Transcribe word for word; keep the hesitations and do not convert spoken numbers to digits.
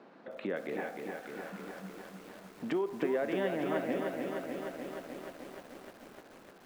किया गया। जो तैयारियां यहाँ हैं